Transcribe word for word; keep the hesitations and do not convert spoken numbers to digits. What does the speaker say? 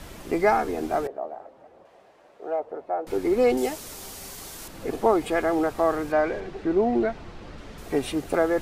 le gavi andavano da lato, un altro tanto di legna e poi c'era una corda più lunga che si traversava